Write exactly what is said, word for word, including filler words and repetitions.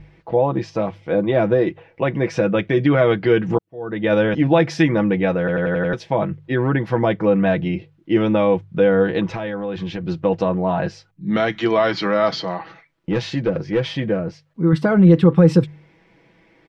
quality stuff. And yeah, they, like Nick said, like they do have a good rapport together. You like seeing them together. It's fun. You're rooting for Michael and Maggie, even though their entire relationship is built on lies. Maggie lies her ass off. Yes, she does. Yes, she does. We were starting to get to a place of